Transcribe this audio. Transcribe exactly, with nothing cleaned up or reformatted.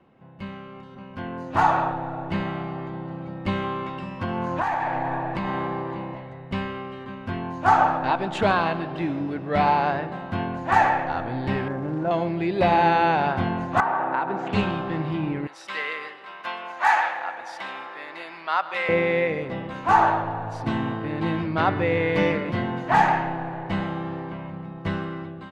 I've been trying to do it right. I've been living a lonely life. I've been sleeping here instead. I've been sleeping in my bed. Sleeping in my bed.